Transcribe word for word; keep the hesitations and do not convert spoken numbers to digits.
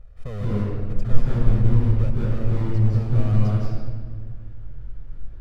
forward.